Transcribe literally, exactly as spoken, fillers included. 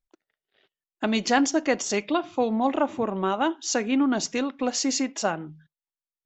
A mitjans d'aquest segle fou molt reformada seguint un estil classicitzant.